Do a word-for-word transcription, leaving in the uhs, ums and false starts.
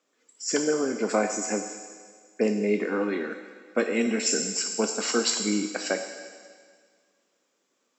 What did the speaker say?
Similar devices have been made earlier, but Anderson's was the first to be effective.